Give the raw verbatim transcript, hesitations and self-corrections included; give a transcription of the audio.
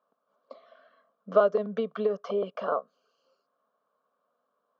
Vado in biblioteca.